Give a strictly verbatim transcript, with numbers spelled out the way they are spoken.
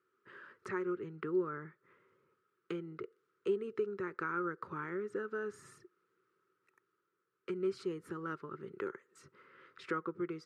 titled Endure. And anything that God requires of us initiates a level of endurance. Struggle produces